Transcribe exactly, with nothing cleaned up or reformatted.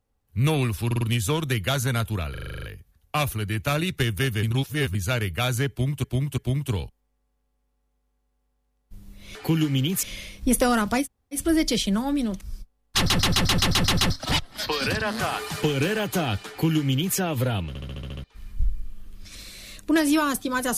Noul furnizor de gaze naturale. Află detalii pe w w w punct furnizare gaze punct ro. Cu luminiți. Este ora paisprezece și nouă minute. Părerea ta. Părerea ta cu Luminița Avram. Bună ziua, stimați ascultători.